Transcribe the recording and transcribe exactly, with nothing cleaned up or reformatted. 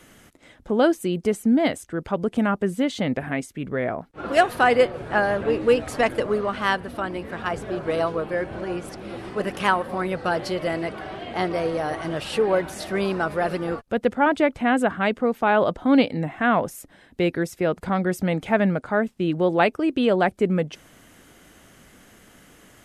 Pelosi dismissed Republican opposition to high-speed rail. We'll fight it. Uh, we, we expect that we will have the funding for high-speed rail. We're very pleased with the California budget and a, and a, uh, an assured stream of revenue. But the project has a high-profile opponent in the House. Bakersfield Congressman Kevin McCarthy will likely be elected majority.